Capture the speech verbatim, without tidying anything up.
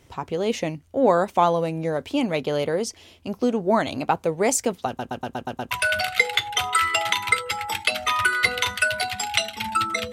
population, or, following European regulators, include a warning about the risk of blood, blood, blood, blood, blood, blood.